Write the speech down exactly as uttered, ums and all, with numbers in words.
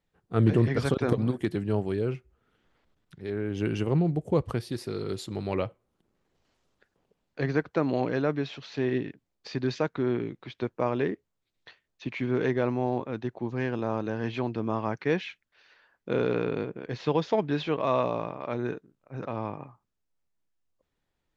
Un million de personnes comme nous Exactement. qui étaient venues en voyage. Et j'ai j'ai vraiment beaucoup apprécié ce, ce moment-là. Exactement. Et là, bien sûr, c'est c'est de ça que, que je te parlais. Si tu veux également euh, découvrir la, la région de Marrakech, euh, elle se ressemble bien sûr à, à, à-